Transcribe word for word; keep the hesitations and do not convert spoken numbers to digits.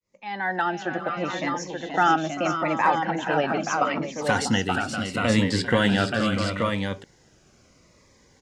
and our non-surgical patients from the standpoint of outcomes related to spine. Fascinating. Fascinating. I think just growing up, I think just growing up.